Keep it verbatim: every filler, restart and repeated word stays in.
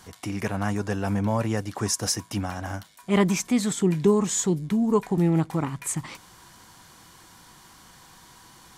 Metti il granaio della memoria di questa settimana. Era disteso sul dorso duro come una corazza.